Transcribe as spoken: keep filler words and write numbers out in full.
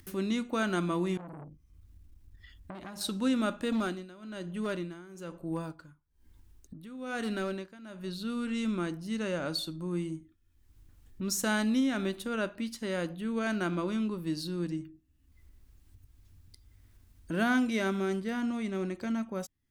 Funikwa na mawingu. Ni asubuhi mapema, ninaona jua linaanza kuwaka. Jua linaonekana vizuri majira ya asubuhi. Msanii amechora picha ya jua na mawingu vizuri. Rangi ya manjano inaonekana kwa